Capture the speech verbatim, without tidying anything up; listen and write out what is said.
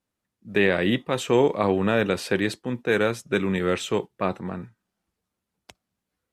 De ahí pasó a una de las series punteras del universo Batman.